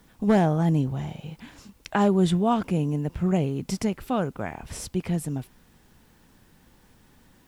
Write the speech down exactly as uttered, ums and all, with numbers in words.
Well, anyway, I was walking in the parade to take photographs because I'm a